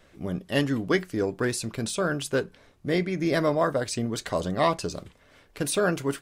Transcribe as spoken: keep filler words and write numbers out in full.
when Andrew Wakefield raised some concerns that maybe the M M R vaccine was causing autism, concerns which